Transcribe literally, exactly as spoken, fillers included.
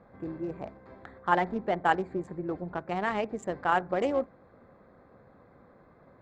के लिए है। हालांकि पैंतालीस फीसदी लोगों का कहना है कि सरकार बड़े और